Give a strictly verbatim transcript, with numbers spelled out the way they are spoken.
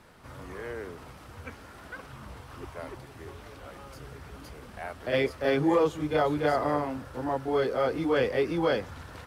Yeah. We got to get like to, to Athens. Hey, hey, who else we got? We got um from my boy uh E-Way. Hey E-Way.